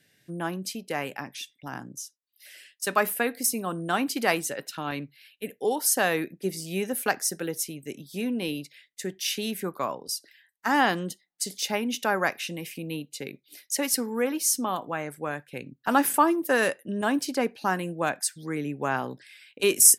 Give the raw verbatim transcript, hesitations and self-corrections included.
ninety-day action plans. So by focusing on ninety days at a time, it also gives you the flexibility that you need to achieve your goals and to change direction if you need to. So it's a really smart way of working. And I find that ninety-day planning works really well. It's